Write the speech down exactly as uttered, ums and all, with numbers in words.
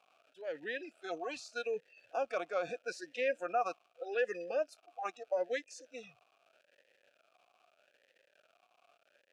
Do I really feel rested, or I've got to go hit this again for another eleven months before I get my weeks again?